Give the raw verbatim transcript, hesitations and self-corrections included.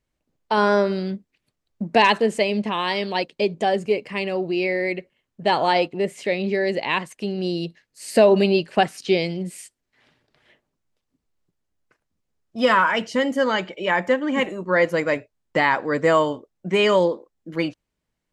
Um, but at the same time, like it does get kind of weird that like this stranger is asking me so many questions. Yeah, I tend to like, yeah, I've definitely had Uber rides like like that where they'll they'll reach